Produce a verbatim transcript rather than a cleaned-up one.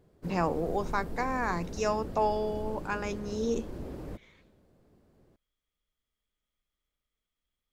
แถวโอซาก้าเกียวโตอะไรงี้